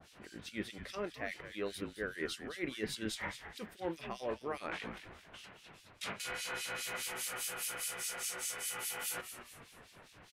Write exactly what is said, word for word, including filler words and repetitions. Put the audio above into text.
using contact fields of various radiuses to form the hollow grind.